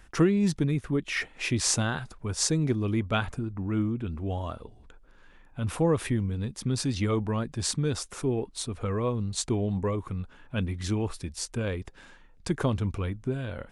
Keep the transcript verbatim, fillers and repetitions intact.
Trees beneath which she sat were singularly battered, rude, and wild, and for a few minutes Missus Yeobright dismissed thoughts of her own storm-broken and exhausted state to contemplate theirs.